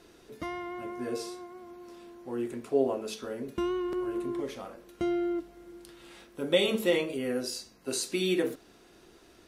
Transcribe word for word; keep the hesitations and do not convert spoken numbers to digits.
like this, or you can pull on the string, or you can push on it. The main thing is the speed of